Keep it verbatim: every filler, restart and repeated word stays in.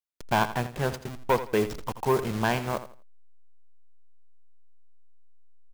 Beta and calcium phosphates occur in minor